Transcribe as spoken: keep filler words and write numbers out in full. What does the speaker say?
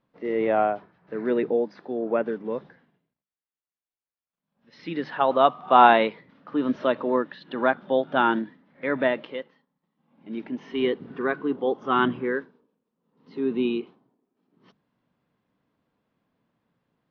the, uh, the really old-school weathered look. The seat is held up by Cleveland CycleWorks direct bolt-on airbag kit, and you can see it directly bolts on here to the